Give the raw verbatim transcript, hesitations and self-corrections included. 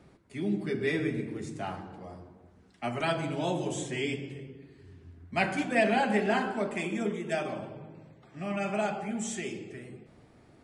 Chiunque beve di quest'acqua avrà di nuovo sete, ma chi berrà dell'acqua che io gli darò non avrà più sete